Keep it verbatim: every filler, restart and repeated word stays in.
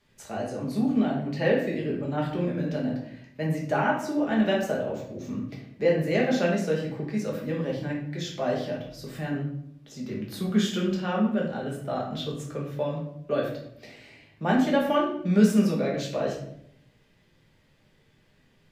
Reise und suchen ein Hotel für Ihre Übernachtung im Internet. Wenn Sie dazu eine Website aufrufen, werden sehr wahrscheinlich solche Cookies auf Ihrem Rechner gespeichert, sofern Sie dem zugestimmt haben, wenn alles datenschutzkonform läuft. Manche davon müssen sogar gespeichert